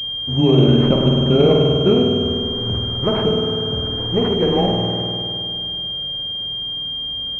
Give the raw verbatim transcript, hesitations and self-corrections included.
Vous êtes serviteur de maçon, mais également